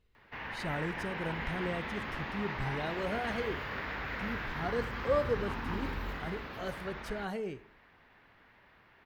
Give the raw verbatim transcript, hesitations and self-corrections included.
शाळेच्या ग्रंथालयाची स्थिती भयावह आहे. ती फारच अव्यवस्थित आणि अस्वच्छ आहे.